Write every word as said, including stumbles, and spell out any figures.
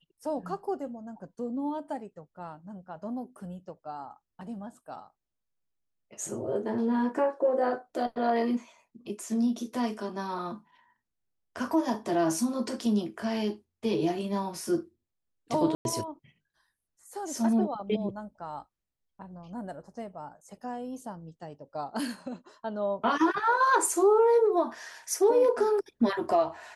そう、過去でもなんかどのあたりとか、なんかどの国とかありますか？そうだな、過去だったらいつに行きたいかな。過去だったらその時に帰ってやり直すってことですよ。おー、そうです。その、あとはもうなんか、あの、なんだろう、例えば世界遺産みたいとか、あの、ああ、それも、そういう考そう、えもあるか。